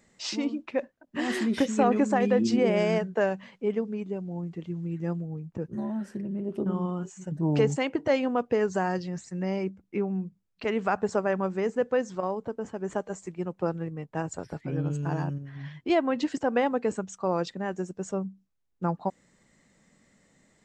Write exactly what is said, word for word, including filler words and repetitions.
Hum. Xinga. Nossa, ele O xinga, pessoal ele que sai da humilha. dieta, ele humilha muito, ele humilha muito. Nossa, ele humilha todo Nossa, porque mundo. sempre tem uma pesagem assim, né? E, e um, que ele vai, a pessoa vai uma vez, depois volta pra saber se ela tá seguindo o plano alimentar, se ela tá fazendo as paradas. Sim. E é muito difícil também, é uma questão psicológica, né? Às vezes a pessoa não